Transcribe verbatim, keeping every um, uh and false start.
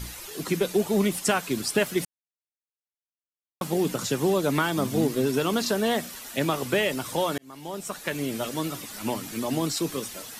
הוא, קיבל, הוא, הוא נפצע, כאילו, סטף לפני עברו, תחשבו רגע מה הם עברו, וזה לא משנה, הם הרבה, נכון, הם המון שחקנים, המון, המון, הם המון סופרסטאר.